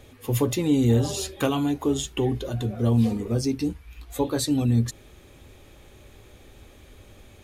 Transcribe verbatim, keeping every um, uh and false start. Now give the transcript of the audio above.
For fourteen years, Carmichael taught at Brown University, focusing on